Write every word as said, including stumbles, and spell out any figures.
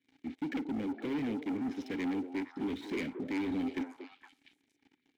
Significa como autores, aunque no necesariamente lo sean, porque ellos no